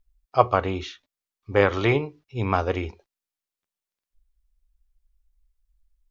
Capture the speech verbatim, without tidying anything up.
a París, Berlín y Madrid.